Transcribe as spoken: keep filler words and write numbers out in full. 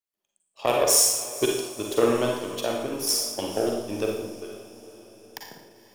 Hi-S put the Tournament of Champions on hold indefinitely.